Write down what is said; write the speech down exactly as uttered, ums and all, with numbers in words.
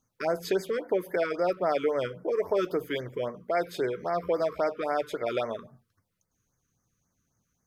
از چشمای پف کردت معلومه. برو خودتو فیلم کن. بچه من خودم خط به هرچی قلمم.